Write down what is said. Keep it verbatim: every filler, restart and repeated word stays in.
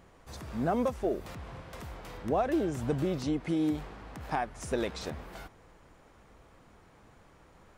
Number four, what is the B G P path selection?